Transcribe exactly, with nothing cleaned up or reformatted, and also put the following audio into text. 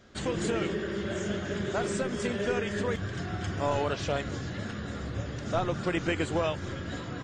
Full two. That's seventeen thirty-three. Oh, what a shame. That looked pretty big as well.